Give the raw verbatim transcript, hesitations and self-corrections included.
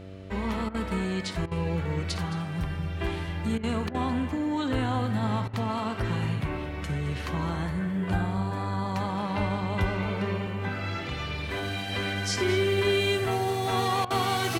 我的惆怅，也忘不了那花开的烦恼。寂寞的